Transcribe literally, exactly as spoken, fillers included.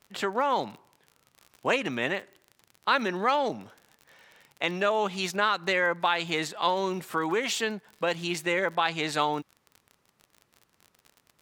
to Rome. Wait a minute, I'm in Rome. And no, he's not there by his own fruition, but he's there by his own